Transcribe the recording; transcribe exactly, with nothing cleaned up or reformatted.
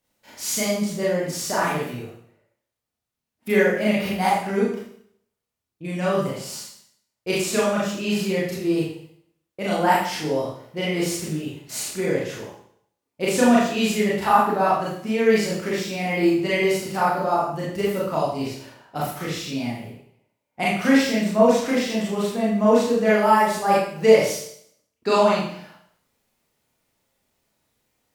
sins that are inside of you. If you're in a Connect group, you know this. It's so much easier to be intellectual than it is to be spiritual. It's so much easier to talk about the theories of Christianity than it is to talk about the difficulties of Christianity. And Christians, most Christians will spend most of their lives like this, going